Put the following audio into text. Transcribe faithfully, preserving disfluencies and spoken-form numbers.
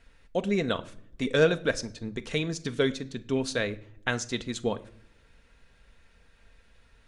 Oddly enough, the Earl of Blessington became as devoted to D'Orsay as did his wife.